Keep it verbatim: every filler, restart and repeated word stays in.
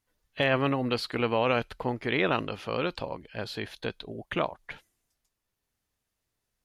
Även om det skulle vara ett konkurrerande företag är syftet oklart.